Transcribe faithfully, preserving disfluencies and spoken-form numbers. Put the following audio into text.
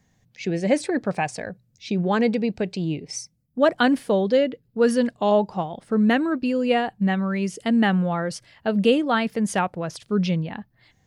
She was a history professor. She wanted to be put to use. What unfolded was an all-call for memorabilia, memories, and memoirs of gay life in Southwest Virginia.